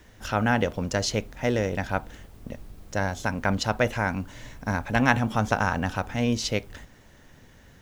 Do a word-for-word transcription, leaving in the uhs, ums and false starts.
คราวหน้าเดี๋ยวผมจะเช็คให้เลยนะครับจะสั่งกำชับไปทางพนักงานทำความสะอาดนะครับให้เช็ค